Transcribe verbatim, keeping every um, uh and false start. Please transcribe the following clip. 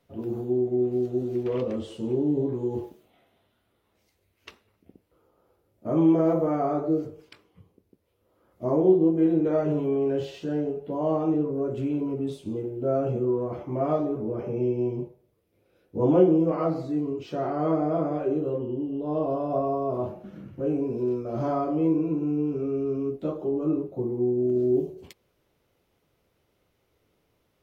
ورسوله أما بعد أعوذ بالله من الشيطان الرجيم بسم الله الرحمن الرحيم ومن يعظم شعائر الله فإنها من تقوى القلوب